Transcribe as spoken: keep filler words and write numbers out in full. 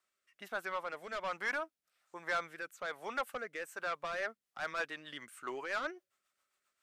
Diesmal sind wir auf einer wunderbaren Bühne und wir haben wieder zwei wundervolle Gäste dabei. Einmal den lieben Florian.